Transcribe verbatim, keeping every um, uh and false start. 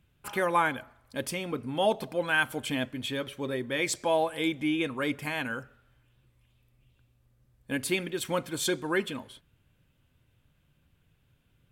Carolina, a team with multiple N A F L championships with a baseball A D and Ray Tanner, and a team that just went to the Super Regionals.